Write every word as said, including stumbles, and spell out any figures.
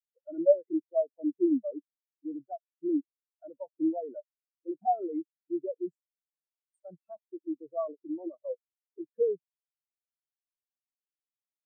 an American-style pontoon boat with a Dutch sloop and a Boston whaler. And apparently, we get this fantastically bizarre-looking monohull. It's called